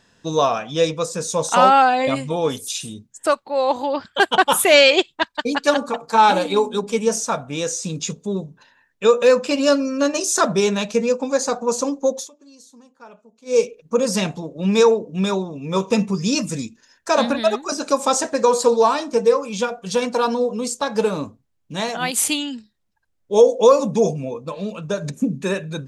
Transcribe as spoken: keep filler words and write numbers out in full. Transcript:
lá. E aí você só solta à Ai, noite. socorro. Sei. Então, ca- cara, eu, eu queria saber, assim, tipo, eu, eu queria não é nem saber, né? Queria conversar com você um pouco sobre isso, né, cara? Porque, por exemplo, o meu, o meu, o meu tempo livre, cara, a primeira Uhum. coisa que eu faço é pegar o celular, entendeu? E já, já entrar no, no Instagram, né? Ai, sim. Ou, ou eu durmo. Um, da- da- da-